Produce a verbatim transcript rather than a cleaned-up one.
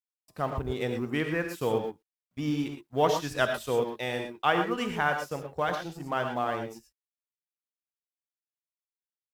company and reviewed it. So we watched this episode, and I really had some questions in my mind